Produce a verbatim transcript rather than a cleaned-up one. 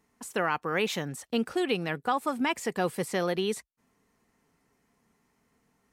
their operations, including their Gulf of Mexico facilities,